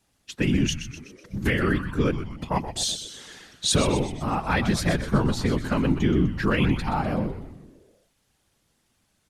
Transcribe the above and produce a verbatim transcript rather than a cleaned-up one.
They used very good pumps. So uh, I just had Permaseal come and do drain tile